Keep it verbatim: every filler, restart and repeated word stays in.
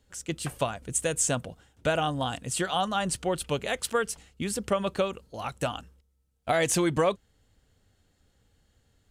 Get you five. It's that simple. BetOnline. It's your online sportsbook experts. Use the promo code LOCKEDON. All right, so we broke